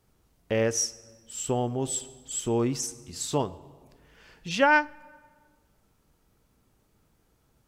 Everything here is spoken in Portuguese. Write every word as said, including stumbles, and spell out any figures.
És, somos, sois e son. Já